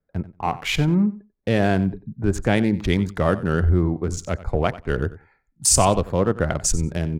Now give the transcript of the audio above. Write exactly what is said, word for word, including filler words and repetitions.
an auction, and this guy named James Gardner, who was a collector, saw the photographs and, and